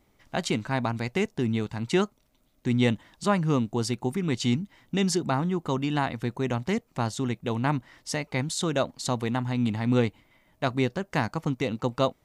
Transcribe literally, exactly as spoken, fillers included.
đã triển khai bán vé Tết từ nhiều tháng trước. Tuy nhiên, do ảnh hưởng của dịch covid mười chín nên dự báo nhu cầu đi lại về quê đón Tết và du lịch đầu năm sẽ kém sôi động so với năm hai nghìn không trăm hai mươi. Đặc biệt, tất cả các phương tiện công cộng